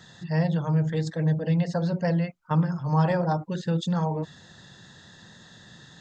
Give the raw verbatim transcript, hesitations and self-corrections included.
हैं जो हमें फेस करने पड़ेंगे। सबसे पहले हमें हमारे और आपको सोचना होगा